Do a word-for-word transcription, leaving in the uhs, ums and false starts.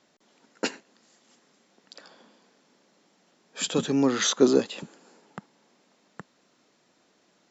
что ты можешь сказать